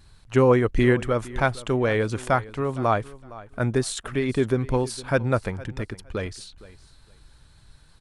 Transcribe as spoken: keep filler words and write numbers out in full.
Joy appeared to have passed away as a factor of life, and this creative impulse had nothing to take its place.